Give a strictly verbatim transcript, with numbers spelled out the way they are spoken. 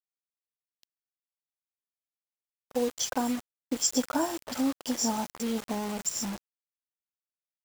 почкам истекают руки, золотые волосы.